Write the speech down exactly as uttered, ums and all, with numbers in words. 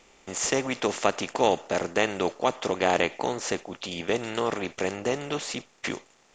In seguito faticò perdendo quattro gare consecutive, non riprendendosi più.